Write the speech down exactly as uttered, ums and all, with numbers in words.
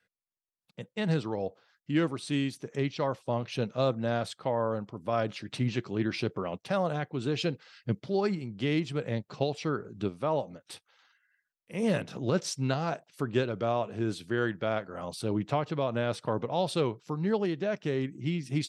And in his role, he oversees the H R function of NASCAR and provides strategic leadership around talent acquisition, employee engagement, and culture development. And let's not forget about his varied background. So we talked about NASCAR, but also for nearly a decade, he's he's